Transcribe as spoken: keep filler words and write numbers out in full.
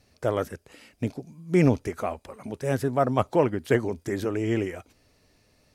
tällaiset niin kuin minuuttikaupalla, mutta eihän se varmaan kolmekymmentä sekuntia, se oli hiljaa.